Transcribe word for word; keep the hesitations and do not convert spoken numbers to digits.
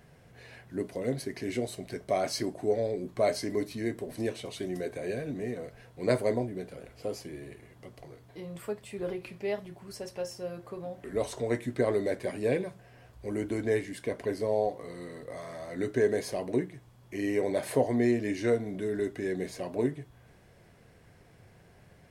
Le problème, c'est que les gens sont peut-être pas assez au courant ou pas assez motivés pour venir chercher du matériel, mais euh, on a vraiment du matériel. Ça, c'est pas de problème. Et une fois que tu le récupères, du coup, ça se passe euh, comment ? Lorsqu'on récupère le matériel, on le donnait jusqu'à présent euh, à l'E P M S Saarbrugg, et on a formé les jeunes de l'E P M S Saarbrugg